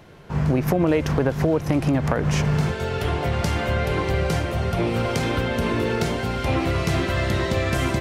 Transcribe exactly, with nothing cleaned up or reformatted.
We formulate with a forward-thinking approach.